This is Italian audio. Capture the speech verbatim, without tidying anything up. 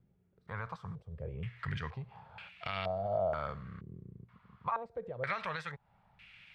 In realtà sono, sono carini come giochi. Uh, ma aspettiamo. Tra l'altro adesso che